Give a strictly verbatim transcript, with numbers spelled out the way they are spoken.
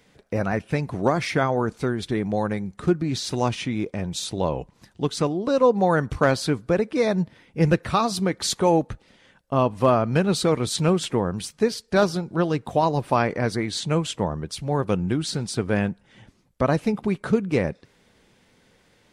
And I think rush hour Thursday morning could be slushy and slow. Looks a little more impressive, but again, in the cosmic scope of uh, Minnesota snowstorms, this doesn't really qualify as a snowstorm. It's more of a nuisance event, but I think we could get